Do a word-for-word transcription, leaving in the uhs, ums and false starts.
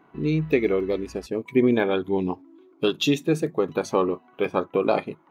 ni integró organización criminal alguno. El chiste se cuenta solo, resaltó Laje.